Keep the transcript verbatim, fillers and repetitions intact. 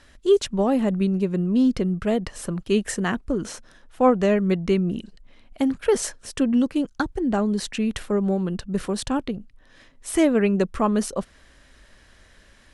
Each boy had been given meat and bread, some cakes and apples for their midday meal, and Chris stood looking up and down the street for a moment before starting, savoring the promise of